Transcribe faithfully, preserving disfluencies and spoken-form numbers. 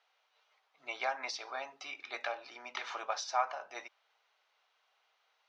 Negli anni seguenti l'età limite fu oltrepassata dei